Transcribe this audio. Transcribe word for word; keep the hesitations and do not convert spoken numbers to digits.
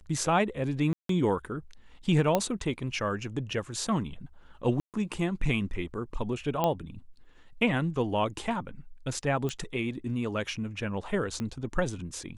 Beside editing The New Yorker, he had also taken charge of the Jeffersonian, a weekly campaign paper published at Albany, and the Log Cabin, established to aid in the election of General Harrison to the presidency.